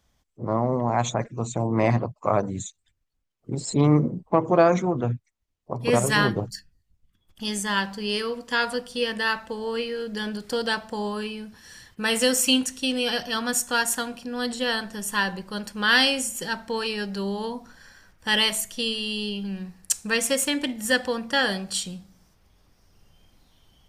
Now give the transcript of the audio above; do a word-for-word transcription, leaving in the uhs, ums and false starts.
Não achar que você é um merda por causa disso. E sim procurar ajuda. Procurar ajuda. Exato. Exato, e eu estava aqui a dar apoio, dando todo apoio, mas eu sinto que é uma situação que não adianta, sabe? Quanto mais apoio eu dou, parece que vai ser sempre desapontante.